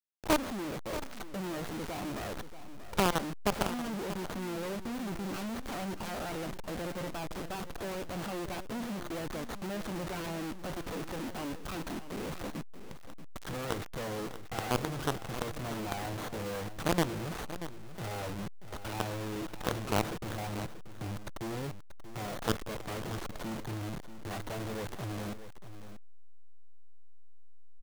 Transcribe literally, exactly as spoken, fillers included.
post music in relation to download. Um, if anyone who isn't familiar with me, would you mind me telling our audience a little bit about your backstory and how you got into the field of motion design, education, and content creation? Sure. So uh, I've been a professional now for twenty years. Um, I studied graphic design in school, uh, first at Art Institute in Los Angeles, and then